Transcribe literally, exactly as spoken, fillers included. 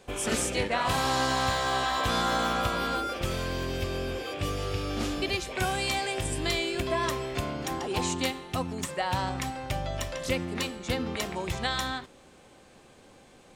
cestě dál. Když projeli jsme Utah a ještě o kus dál, řek mi, že mě možná